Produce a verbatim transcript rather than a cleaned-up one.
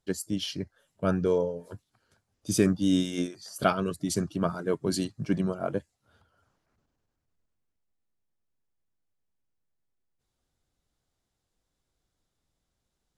gestisci quando ti senti strano, ti senti male o così, giù di morale?